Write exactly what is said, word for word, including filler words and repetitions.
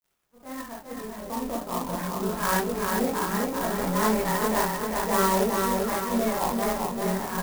ต้องตรวจสอบของลูกค้าลูกค้าไม่สามารถที่จะทำได้นะคะจะจะย้ายย้ายให้ออกได้ออกได้นะคะ